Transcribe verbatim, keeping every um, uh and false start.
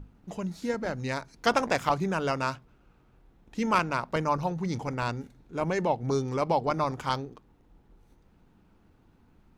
คนเหี้ยแบบเนี้ยก็ตั้งแต่คราวที่นั้นแล้วนะที่มันอะไปนอนห้องผู้หญิงคนนั้นแล้วไม่บอกมึงแล้วบอกว่านอนค้าง